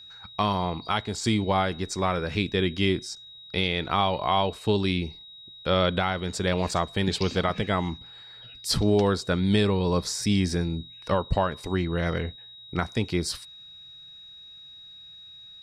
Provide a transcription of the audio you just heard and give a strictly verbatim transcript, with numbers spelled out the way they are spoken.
Um, I can see why it gets a lot of the hate that it gets, and I'll I'll fully uh, dive into that once I finish with it. I think I'm towards the middle of season or part three rather, and I think it's